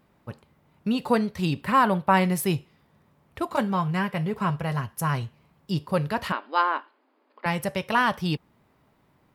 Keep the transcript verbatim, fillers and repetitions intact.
มีคนถีบข้าลงไปนะสิทุกคนมองหน้ากันด้วยความประหลาดใจอีกคนก็ถามว่าใครจะไปกล้าถีบ